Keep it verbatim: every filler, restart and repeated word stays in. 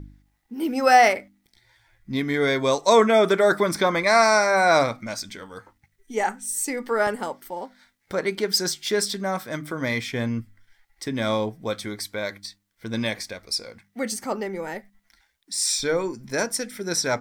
Nimue! Nimue will, oh no, the Dark One's coming, ah! Message over. Yeah, super unhelpful. But it gives us just enough information to know what to expect for the next episode. Which is called Nimue. So that's it for this episode.